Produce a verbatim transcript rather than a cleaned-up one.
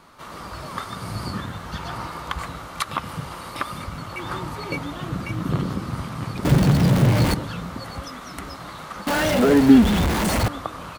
Very busy.